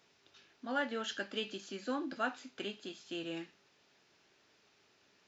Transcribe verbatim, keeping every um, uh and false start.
молодежка третий сезон двадцать третья серия